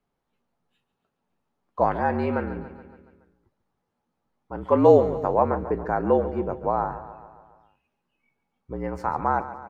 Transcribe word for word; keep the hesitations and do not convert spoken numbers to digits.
ก่อนหน้านี้มันมันก็โล่งแต่ว่ามันเป็นการโล่งที่แบบว่ามันยังสามารถ